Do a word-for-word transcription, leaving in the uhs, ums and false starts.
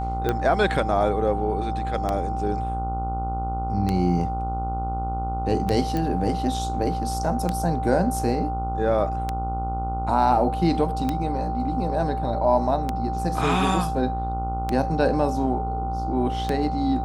Im Ärmelkanal oder wo sind die Kanalinseln? Nee. Wel welche, welches, welches Land soll das sein? Guernsey? Ja. Ah, okay, doch, die liegen im, die liegen im Ärmelkanal. Oh Mann, die, das hätte ich ah. nicht gewusst, weil wir hatten da immer so, so shady